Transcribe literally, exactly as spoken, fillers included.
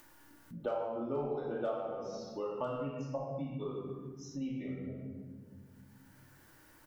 Down below in the darkness were hundreds of people sleeping.